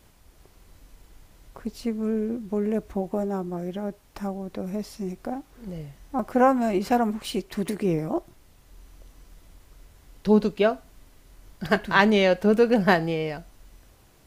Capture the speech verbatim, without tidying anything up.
그 집을 몰래 보거나 뭐 이렇다고도 했으니까. 네. 아, 그러면 이 사람 혹시 도둑이에요? 도둑이요? 도둑. 아니에요. 도둑은 아니에요.